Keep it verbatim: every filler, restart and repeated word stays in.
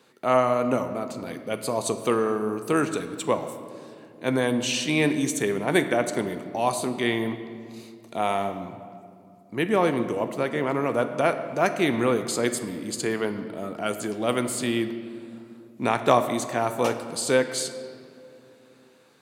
Uh, no, not tonight. That's also thir- Thursday, the twelfth. And then Sheehan, East Haven. I think that's going to be an awesome game. Um, maybe I'll even go up to that game. I don't know. That that, that game really excites me. East Haven uh, as the eleventh seed, knocked off East Catholic, the six.